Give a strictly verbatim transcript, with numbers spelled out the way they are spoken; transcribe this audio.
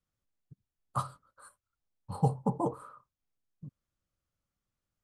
あ、おお